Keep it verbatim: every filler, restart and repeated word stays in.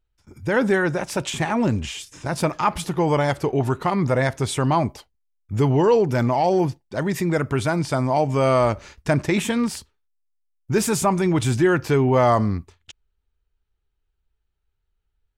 There, there, that's a challenge. That's an obstacle that I have to overcome, that I have to surmount. The world and all of everything that it presents and all the temptations, this is something which is dear to um,